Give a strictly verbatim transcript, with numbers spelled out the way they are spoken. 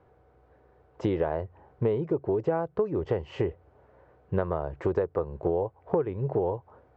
既然每一个国家都有战事，那么住在本国或邻国